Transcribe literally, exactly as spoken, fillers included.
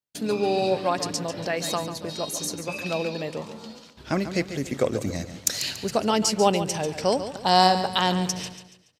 From the war right into modern day songs with lots of sort of rock and roll in the middle. How many people have you got living here? We've got ninety-one in total, um, and